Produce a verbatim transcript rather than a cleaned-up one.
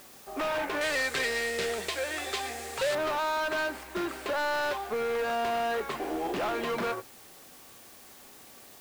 My baby, they want us to separate. Girl, you make